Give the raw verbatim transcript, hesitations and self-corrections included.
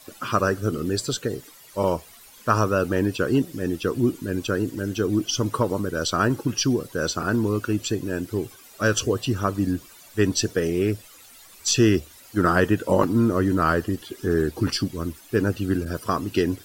har der ikke været noget mesterskab, og der har været manager ind, manager ud, manager ind, manager ud, som kommer med deres egen kultur, deres egen måde at gribe tingene an på, og jeg tror, at de har ville vende tilbage til United-ånden og United-kulturen. Den har de ville have frem igen,